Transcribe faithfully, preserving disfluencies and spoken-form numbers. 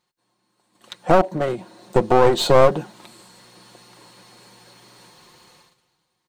"Help me," the boy said.